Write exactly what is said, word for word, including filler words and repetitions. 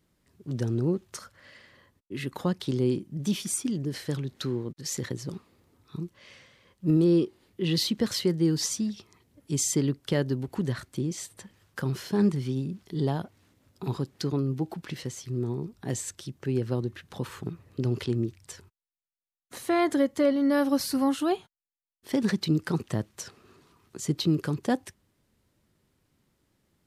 ou d'un autre, je crois qu'il est difficile de faire le tour de ces raisons. Mais je suis persuadée aussi, et c'est le cas de beaucoup d'artistes, qu'en fin de vie, là, on retourne beaucoup plus facilement à ce qu'il peut y avoir de plus profond, donc les mythes. Phèdre est-elle une œuvre souvent jouée ? Phèdre est une cantate. C'est une cantate